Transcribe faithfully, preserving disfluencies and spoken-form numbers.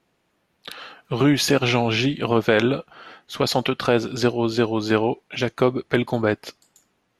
Rue Sergent J Revel, soixante-treize, zéro zéro zéro Jacob-Pelcombette